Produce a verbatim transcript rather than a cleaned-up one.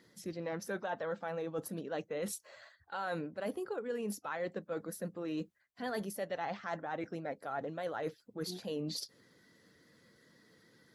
And I'm so glad that we're finally able to meet like this. Um, but I think what really inspired the book was simply kind of like you said, that I had radically met God and my life was changed.